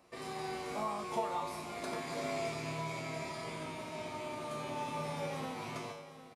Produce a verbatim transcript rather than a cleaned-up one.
uh, courthouse.